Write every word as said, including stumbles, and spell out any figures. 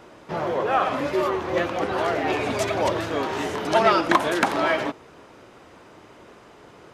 Yes, but our name is four, so this money would be better.